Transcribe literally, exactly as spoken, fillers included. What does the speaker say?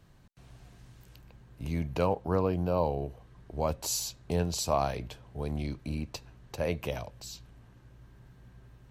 You don't really know what's inside when you eat takeouts.